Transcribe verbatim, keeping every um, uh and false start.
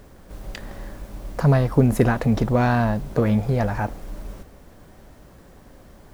ทำไมคุณศิระถึงคิดว่าตัวเองเหี้ยล่ะครับ